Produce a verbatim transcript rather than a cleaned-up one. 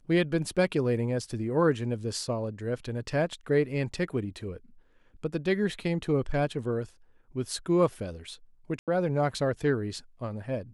We had been speculating as to the origin of this solid drift and attached great antiquity to it, but the diggers came to a patch of earth with skua feathers, which rather knocks our theories on the head.